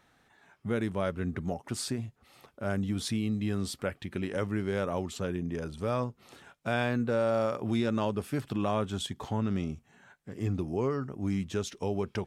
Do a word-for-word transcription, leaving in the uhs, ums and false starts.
very vibrant democracy. And you see Indians practically everywhere outside India as well. And uh, we are now the fifth largest economy in the world. We just overtook